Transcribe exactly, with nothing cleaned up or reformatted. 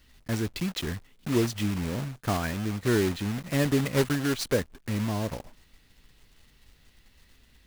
As a teacher, he was genial, kind, encouraging, and in every respect a model.